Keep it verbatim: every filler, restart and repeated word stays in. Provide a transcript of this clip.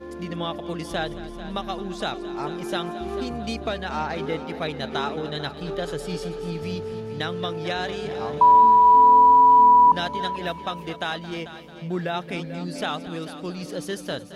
din ng mga kapulisan makausap ang isang hindi pa na-identify na tao na nakita sa C C T V nang mangyari ang natin ang ilang pang detalye mula kay New South Wales Police Assistant